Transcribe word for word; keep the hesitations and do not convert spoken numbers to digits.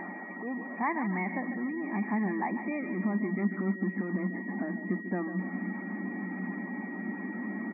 It's kind of method to me. I kind of like it because it just goes to show that uh, system